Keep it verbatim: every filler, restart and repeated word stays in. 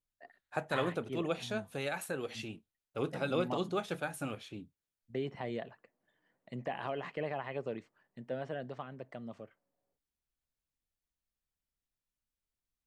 حتى لو انت هحكي بتقول لك. وحشه فهي احسن الوحشين. لو انت لو انت قلت ما وحشه فهي احسن الوحشين. بيتهيأ لك. انت هقول احكي لك على حاجه ظريفه. انت مثلا الدفعه عندك كام نفر؟